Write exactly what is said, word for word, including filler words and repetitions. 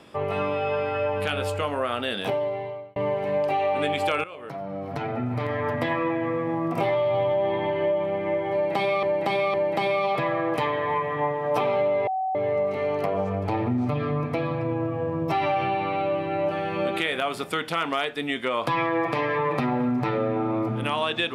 kind of strum around in it, and then you start it over. Okay, that was the third time, right? Then you go, and all I did